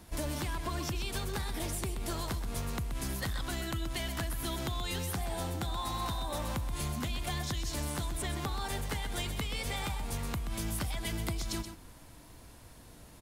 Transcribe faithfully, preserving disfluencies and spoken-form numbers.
То я поїду на край світу, заберу тебе з собою все одно. Не кажи, що сонце, море, теплий вітер, це не те, що